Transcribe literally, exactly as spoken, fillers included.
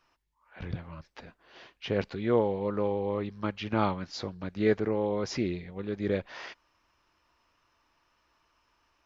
È rilevante. Certo, io lo immaginavo, insomma, dietro, sì, voglio dire,